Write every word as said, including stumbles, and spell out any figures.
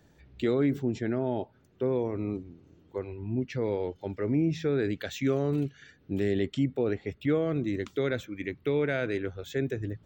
que hoy funcionó todo con mucho compromiso, dedicación del equipo de gestión, directora, subdirectora, de los docentes de la